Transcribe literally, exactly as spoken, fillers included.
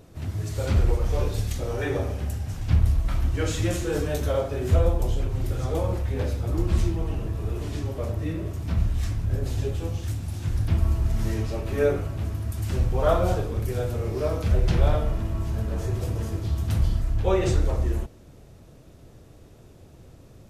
Estar entre los mejores, estar arriba. Yo siempre me he caracterizado por ser un entrenador que hasta el último minuto del último partido, eh, muchachos, de cualquier temporada, de cualquier año regular, hay que dar el doscientos por ciento. Hoy es el partido.